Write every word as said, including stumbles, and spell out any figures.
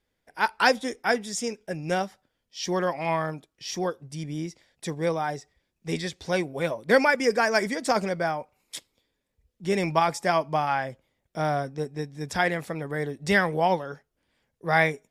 I, I've just, I've just seen enough shorter armed, short D Bs to realize they just play well. There might be a guy, like if you're talking about getting boxed out by uh, the, the the tight end from the Raiders, Darren Waller, right?